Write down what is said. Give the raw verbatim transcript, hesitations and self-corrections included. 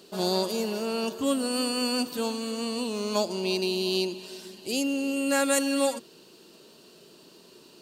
إن كنتم مؤمنين إنما المؤمنين